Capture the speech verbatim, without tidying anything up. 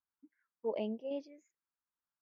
who engages